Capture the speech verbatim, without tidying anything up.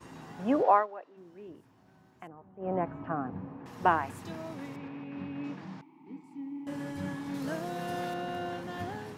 You are what you read, and I'll see you next time. Bye.